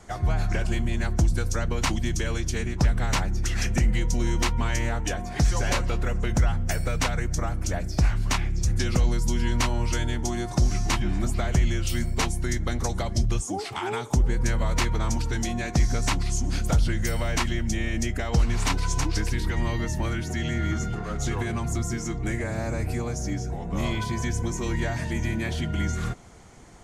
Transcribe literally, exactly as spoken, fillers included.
Вряд ли меня пустят в рэп, худи, белый череп, я каратель. Деньги плывут в мои объятия. Вся эта трэп-игра, это дары проклятия. Тяжелый случай, но уже не будет хуже. На столе лежит толстый бэнкролл, как будто сушь. Она купит мне воды, потому что меня дико сушит. Старшие говорили мне никого не слушать. Ты слишком много смотришь телевизор. Ты вином сусизут, нигга, это кило сиза. Не ищи здесь смысл, я леденящий близок.